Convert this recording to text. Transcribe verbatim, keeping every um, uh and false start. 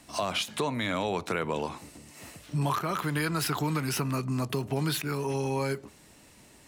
A što mi je ovo trebalo? Ma kakvi, ni jedna sekunda nisam na, na to pomislio. Ovaj,